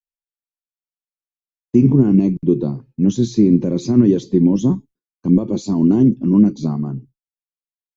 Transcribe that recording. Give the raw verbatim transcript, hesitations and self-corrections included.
Tinc una anècdota, no sé si interessant o llastimosa, que em va passar un any en un examen.